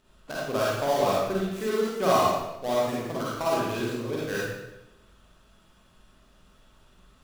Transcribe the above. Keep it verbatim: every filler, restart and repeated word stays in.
That's what I call a pretty cheerless job, walking in summer cottages in the winter.